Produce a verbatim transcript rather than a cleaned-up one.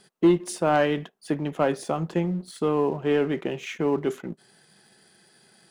Each side signifies something, so here we can show different